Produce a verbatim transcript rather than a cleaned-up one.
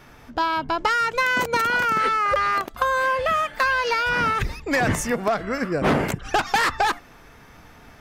Baba banana. Ola cola. Ne ați eu bagul,